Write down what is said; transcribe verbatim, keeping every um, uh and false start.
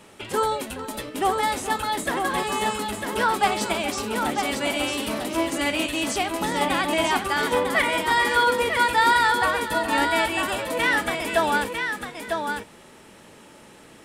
Tu lumea să mă spune, iubește și face vrei, să ridice mâna dreapta, vrei că iubi totdeauna, eu le ridic de amândouă.